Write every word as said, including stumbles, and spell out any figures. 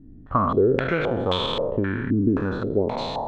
Ponder to your business as well.